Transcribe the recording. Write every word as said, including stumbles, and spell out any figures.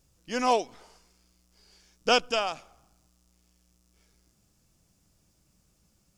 You know, that uh,